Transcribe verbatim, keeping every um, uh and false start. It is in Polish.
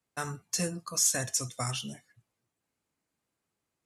Znam tylko serc odważnych.